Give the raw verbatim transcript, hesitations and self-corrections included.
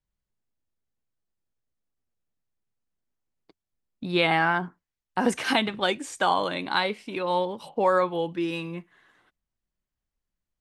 Yeah. I was kind of like stalling. I feel horrible being